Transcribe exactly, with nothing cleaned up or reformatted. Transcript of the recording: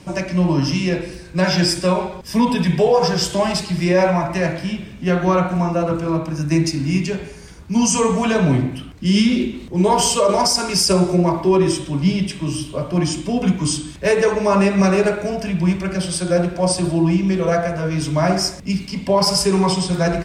na tecnologia, na gestão, fruto de boas gestões que vieram até aqui e agora comandada pela presidente Lídia, nos orgulha muito. E o nosso, a nossa missão como atores políticos, atores públicos, é de alguma maneira contribuir para que a sociedade possa evoluir e melhorar cada vez mais e que possa ser uma sociedade